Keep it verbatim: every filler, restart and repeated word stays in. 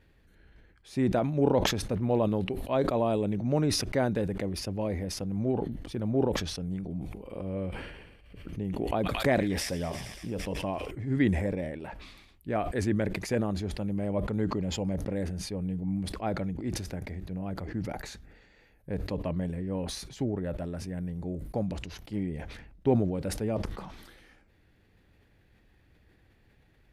siitä murroksesta, että me ollaan oltu aika lailla niin kuin monissa käänteitä kävissä vaiheissa niin mur, siinä murroksessa niin kuin, öö, niin kuin aika kärjessä ja, ja tota, hyvin hereillä. Ja esimerkiksi sen ansiosta niin meidän vaikka nykyinen somepresenssi on niin kuin mun mielestä aika niin kuin itsestään kehittynyt aika hyväksi. Että tota, meillä ei ole suuria tällaisia niin kuin kompastuskiviä. Tuomo voi tästä jatkaa.